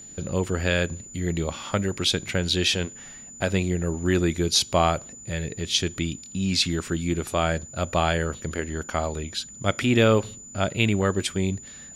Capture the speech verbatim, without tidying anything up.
an overhead, you're going to do a one hundred percent transition, I think you're in a really good spot, and it should be easier for you to find a buyer compared to your colleagues. My P E T O, uh, anywhere between